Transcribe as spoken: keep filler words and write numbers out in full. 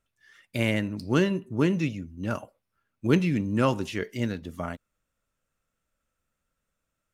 And when when do you know? When do you know that you're in a divine?